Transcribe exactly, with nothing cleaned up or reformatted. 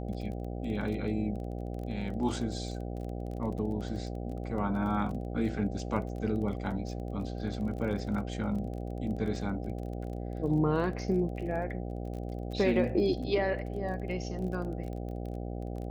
eh, hay, hay eh, buses, autobuses que van a, a diferentes partes de los Balcanes. Entonces eso me parece una opción interesante. Lo máximo, claro. Pero, sí. ¿y, y, a, ¿y a Grecia en dónde?